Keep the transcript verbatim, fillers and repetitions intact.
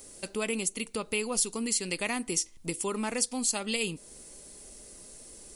actuar en estricto apego a su condición de garantes, de forma responsable e